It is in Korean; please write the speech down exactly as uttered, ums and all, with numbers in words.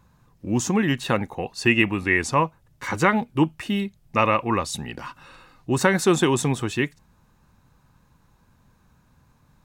웃음을 잃지 않고 세계 무대에서 가장 높이 날아올랐습니다. 오상혁 선수의 우승 소식